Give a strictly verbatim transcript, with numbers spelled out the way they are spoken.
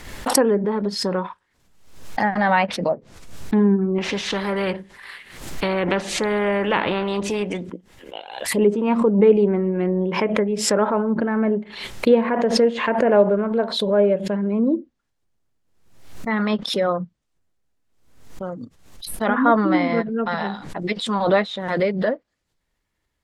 اكتر للذهب الصراحة. انا معاكي برضه. امم مش الشهادات. آه بس آه لا يعني انتي د- خليتيني اخد بالي من من الحتة دي الصراحة. ممكن اعمل فيها حتى سيرش حتى لو بمبلغ صغير، فاهماني؟ فهماكي اه. بصراحة فممكن ما اجربها. ما حبيتش موضوع الشهادات ده.